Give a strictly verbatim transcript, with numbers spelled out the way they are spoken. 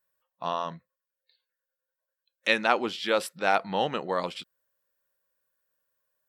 Um, and that was just that moment where I was just,